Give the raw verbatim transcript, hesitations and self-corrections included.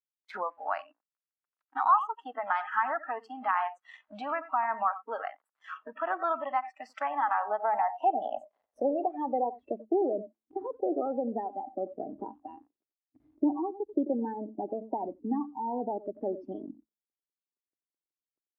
to avoid. Now also keep in mind, higher protein diets do require more fluids. We put a little bit of extra strain on our liver and our kidneys, so we need to have that extra fluid to help those organs out that filtering process. Now also keep in mind, like I said, it's not all about the protein.